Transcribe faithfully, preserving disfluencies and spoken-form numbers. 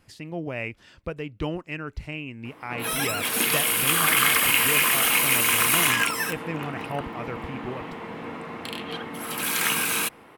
single way, but they don't entertain the idea that they might have to give up some of their money if they want to help other people.